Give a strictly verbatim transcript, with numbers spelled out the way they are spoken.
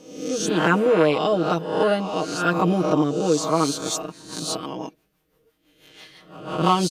Sitä muu ei auta. Olen aika muuttamaan pois Ranskasta, hän sanoo. Rans-